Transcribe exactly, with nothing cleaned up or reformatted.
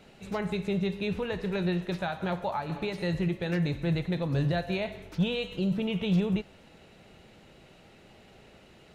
Six point six inch की full H D plus के साथ में आपको आईपीएस एलसीडी पैनल डिस्प्ले देखने को मिल जाती है। ये एक इन्फिनिटी यू